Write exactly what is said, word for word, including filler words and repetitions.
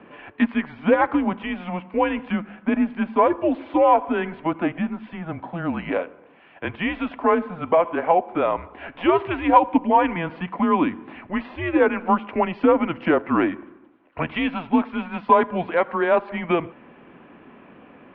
It's exactly what Jesus was pointing to, that his disciples saw things, but they didn't see them clearly yet. And Jesus Christ is about to help them, just as he helped the blind man see clearly. We see that in verse twenty-seven of chapter eight. When Jesus looks at his disciples after asking them,